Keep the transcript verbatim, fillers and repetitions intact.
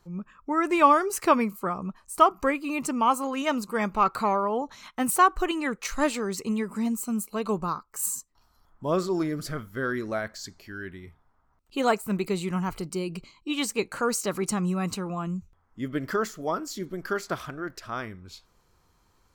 Where are the arms coming from? Stop breaking into mausoleums, Grandpa Carl, and stop putting your treasures in your grandson's Lego box. Mausoleums have very lax security. He likes them because you don't have to dig. You just get cursed every time you enter one. You've been cursed once? You've been cursed a hundred times.